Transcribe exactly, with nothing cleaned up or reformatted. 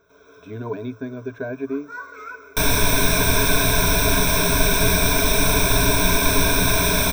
Do you know anything of the tragedy?